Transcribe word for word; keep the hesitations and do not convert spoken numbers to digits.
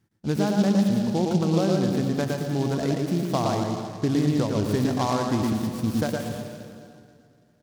And as Anne mentioned, Qualcomm alone has invested more than eighty-five billion dollars in R and D since its inception.